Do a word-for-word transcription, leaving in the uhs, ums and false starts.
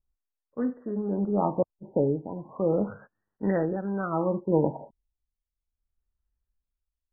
Wyt ti'n mynd i Aberystwyth am chwech neu am naw o'r gloch?